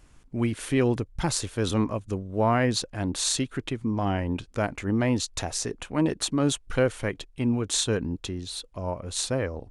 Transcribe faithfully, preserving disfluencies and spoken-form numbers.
we feel the pacifism of the wise and secretive mind that remains tacit when its most perfect inward certainties are assailed.